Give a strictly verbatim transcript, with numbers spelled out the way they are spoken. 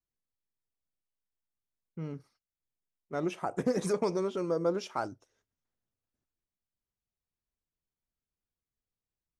مم. ملوش حل. زي ما قلنا، مش- ملوش حل.